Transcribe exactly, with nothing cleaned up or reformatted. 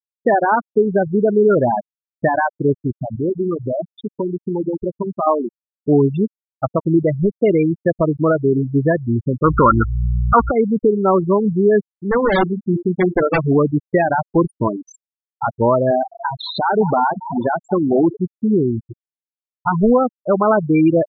Ceará fez a vida melhorar. Ceará trouxe o sabor do Nordeste quando se mudou para São Paulo. Hoje, a sua comida é referência para os moradores do Jardim Santo Antônio. Ao sair do terminal João Dias, não é difícil encontrar a rua do Ceará Porções. Agora, achar o bar já são outros quinhentos. A rua é uma ladeira